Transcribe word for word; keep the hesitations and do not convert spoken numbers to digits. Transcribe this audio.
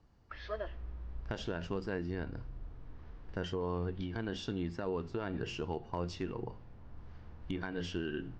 说的。他是来说再见的。他说：“遗憾的是，你在我最爱你的时候抛弃了我。遗憾的是，